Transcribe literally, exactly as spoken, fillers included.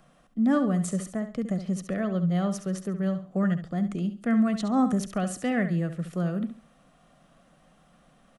No one suspected that his barrel of nails was the real horn of plenty, from which all this prosperity overflowed.